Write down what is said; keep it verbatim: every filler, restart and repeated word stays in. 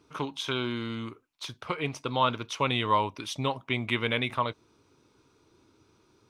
difficult to to put into the mind of a twenty-year-old that's not been given any kind of